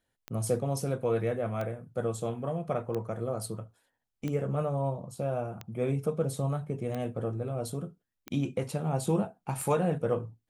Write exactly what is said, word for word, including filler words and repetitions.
No sé cómo se le podría llamar, eh, pero son bromas para colocar en la basura. Y hermano, o sea, yo he visto personas que tienen el perol de la basura y echan la basura afuera del perol.